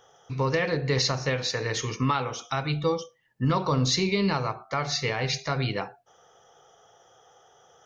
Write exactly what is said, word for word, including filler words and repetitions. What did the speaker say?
Sin poder deshacerse de sus malos hábitos, no consiguen adaptarse a esta vida.